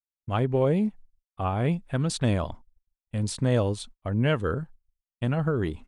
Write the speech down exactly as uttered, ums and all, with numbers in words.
My boy, I am a snail, and snails are never in a hurry.